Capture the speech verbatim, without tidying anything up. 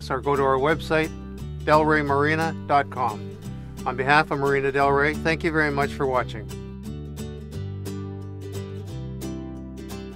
or go to our website, delray marina dot com. On behalf of Marina Del Rey, thank you very much for watching.